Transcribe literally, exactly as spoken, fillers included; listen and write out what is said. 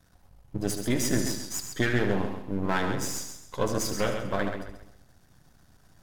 The species Spirillum minus causes rat bite.